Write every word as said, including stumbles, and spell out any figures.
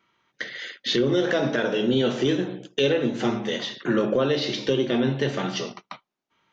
Según el Cantar de Mio Cid, eran infantes, lo cual es históricamente falso.